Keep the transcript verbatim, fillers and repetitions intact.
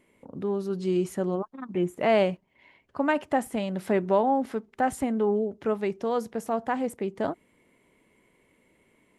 do uso de celulares. É. Como é que tá sendo? Foi bom? Foi, tá sendo proveitoso? O pessoal tá respeitando?